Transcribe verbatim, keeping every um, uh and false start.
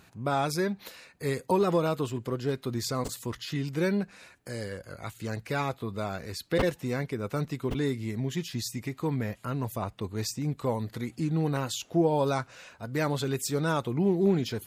base. Eh, ho lavorato sul progetto di Sounds for Children, eh, affiancato da esperti e anche da tanti colleghi e musicisti che con me hanno fatto questi incontri in una scuola. Abbiamo selezionato, l'Unicef